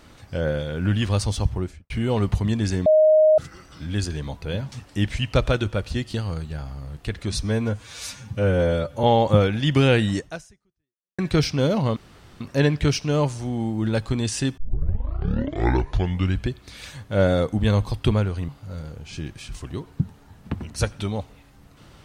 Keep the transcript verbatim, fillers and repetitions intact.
Euh, le livre Ascenseur pour le futur, le premier, les éléments, les élémentaires, et puis Papa de papier qui euh, il y a quelques semaines euh, en euh, librairie. À ses côtés, Hélène Keuchner. Hélène Keuchner, vous la connaissez à la pointe de l'épée, euh, ou bien encore Thomas Le Rime euh, chez, chez Folio. Exactement.